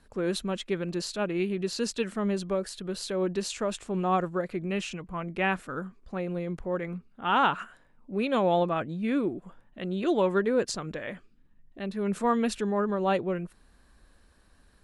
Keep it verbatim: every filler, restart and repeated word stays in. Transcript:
Recluse, much given to study, he desisted from his books to bestow a distrustful nod of recognition upon Gaffer, plainly importing, "Ah, we know all about you, and you'll overdo it some day," and to inform Mister Mortimer Lightwood and